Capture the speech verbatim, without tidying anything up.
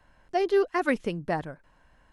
They do everything better.